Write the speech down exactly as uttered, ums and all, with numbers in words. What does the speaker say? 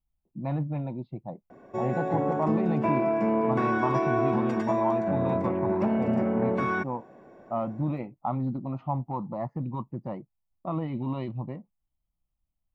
Management নাকি শেখায়। আর এটা করতে পারলেই নাকি মানে মানুষের জীবনের মানে অনেক উন্নয়ন করা সম্ভব। একটা নি- নির্দিষ্ট আহ, দূরে আমি যদি কোনো সম্পদ বা অ্যাসেট গড়তে চাই, তাহলে এগুলো এইভাবে